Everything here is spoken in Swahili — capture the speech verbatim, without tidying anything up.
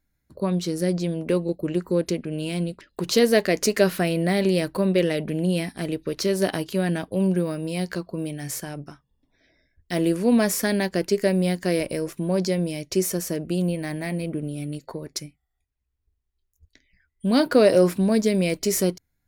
kuwa mchezaji mdogo kuliko wote duniani kucheza katika fainali ya kombe la dunia alipocheza akiwa na umri wa miaka kumi na saba. Alivuma sana katika miaka ya elfu moja mia tisa sabini na nane duniani kote. Mwaka wa elfu moja mia tisa